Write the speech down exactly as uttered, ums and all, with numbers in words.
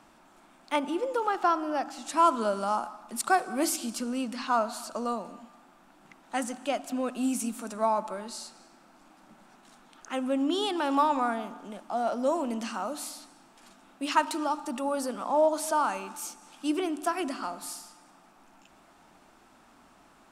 And even though my family likes to travel a lot, it's quite risky to leave the house alone, as it gets more easy for the robbers. And when me and my mom are in, uh, alone in the house, we have to lock the doors on all sides, even inside the house.